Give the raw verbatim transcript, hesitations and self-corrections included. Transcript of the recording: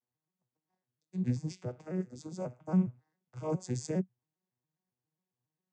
In diesem Stadtteil, so sagt man, traut sich selbst